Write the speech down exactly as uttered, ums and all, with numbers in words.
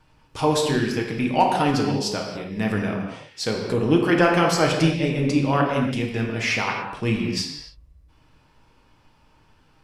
posters. There could be all kinds of little stuff. You never know. So go to loot crate dot com slash D A N D R and give them a shot, please.